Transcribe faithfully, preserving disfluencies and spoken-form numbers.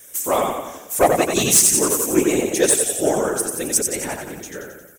From, from the east who were fleeing just horrors, the things that they had to endure.